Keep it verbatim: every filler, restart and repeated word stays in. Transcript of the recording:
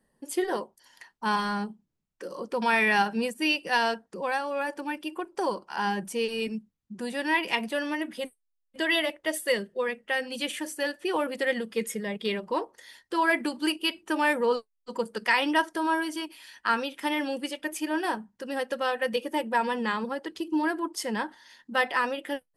ছিল। আহ তো তোমার মিউজিক, ওরা ওরা তোমার কি করতো, আহ, যে দুজনের একজন মানে ভেতরের একটা সেলফ, ওর একটা নিজস্ব সেলফি ওর ভিতরে লুকিয়ে ছিল আর কি এরকম। তো ওরা ডুপ্লিকেট তোমার রোল করতো কাইন্ড অফ। তোমার ওই যে আমির খানের মুভি যেটা ছিল না, তুমি হয়তো বা ওটা দেখে থাকবে, আমার নাম হয়তো ঠিক মনে পড়ছে না, বাট আমির খান